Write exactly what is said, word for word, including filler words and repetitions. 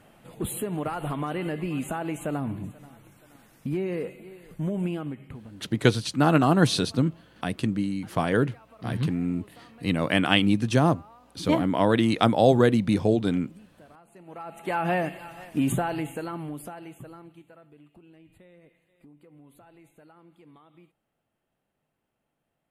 उससे मुराद हमारे नबी ईसा अलैहिस्सलाम हैं। ये मुंह मियां मिट्ठू बन, because it's not an honor system. I can be fired. Mm-hmm. I can, you know, and I need the job. So yeah. I'm already I'm already beholden. मुराद क्या है? ईसा अलैहिस्सलाम मूसा अलैहिस्सलाम की तरह बिल्कुल नहीं थे, क्योंकि मूसा अलैहिस्सलाम की माँ भी